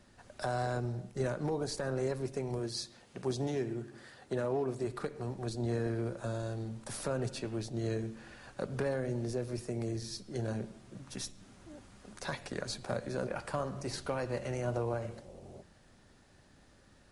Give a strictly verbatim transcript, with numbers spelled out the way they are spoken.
Um, you know, at Morgan Stanley, everything was it was new. You know, all of the equipment was new, um, the furniture was new. At Barings, everything is, you know, just tacky, I suppose. I, I can't describe it any other way.